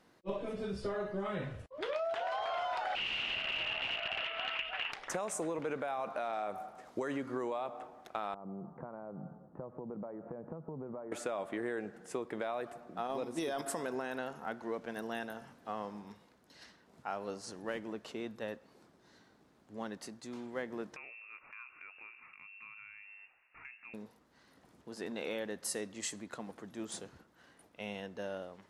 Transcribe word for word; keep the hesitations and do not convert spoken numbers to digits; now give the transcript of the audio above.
Welcome to the Startup Grind. Tell us a little bit about uh, where you grew up. Um, kind of tell us a little bit about your family. Tell us a little bit about yourself. You're here in Silicon Valley. Um, yeah, I'm from Atlanta. I grew up in Atlanta. Um, I was a regular kid that wanted to do regular things. Was in the air that said you should become a producer, and um,